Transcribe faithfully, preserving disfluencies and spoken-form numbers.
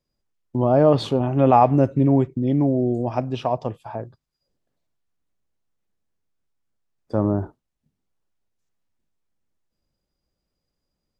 ما ايوه، اصل احنا لعبنا اتنين واتنين ومحدش عطل في حاجة. تمام.